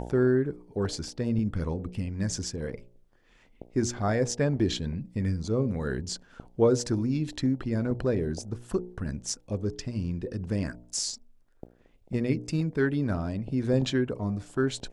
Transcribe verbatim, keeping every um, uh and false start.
third or sustaining pedal became necessary. His highest ambition, in his own words, was to leave to piano players the footprints of attained advance. In eighteen thirty-nine, he ventured on the first